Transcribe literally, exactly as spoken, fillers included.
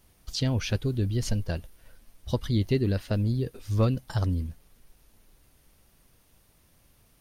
Il appartient au château de Biesenthal, propriété de la famille von Arnim.